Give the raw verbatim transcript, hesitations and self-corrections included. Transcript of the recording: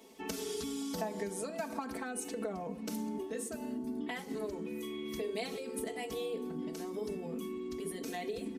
Dein gesunder Podcast to go. Listen and move. Für mehr Lebensenergie und innere Ruhe. Wir sind Maddie